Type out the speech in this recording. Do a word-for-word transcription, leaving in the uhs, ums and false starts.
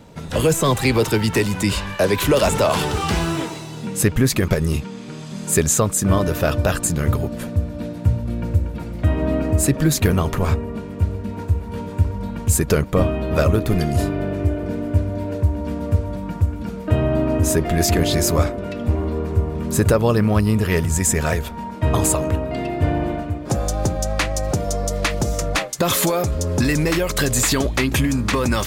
Recentrez votre vitalité avec Florastor. C'est plus qu'un panier. C'est le sentiment de faire partie d'un groupe. C'est plus qu'un emploi. C'est un pas vers l'autonomie. C'est plus qu'un chez-soi. C'est avoir les moyens de réaliser ses rêves, ensemble. Parfois, les meilleures traditions incluent une bonne offre